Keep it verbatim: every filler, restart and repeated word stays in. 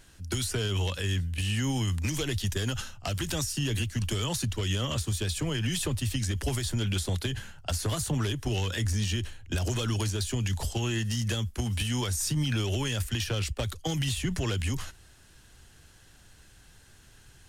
Deux-Sèvres et Bio Nouvelle-Aquitaine appelait ainsi agriculteurs, citoyens, associations, élus, scientifiques et professionnels de santé à se rassembler pour exiger la revalorisation du crédit d'impôt bio à six mille euros et un fléchage P A C ambitieux pour la bio.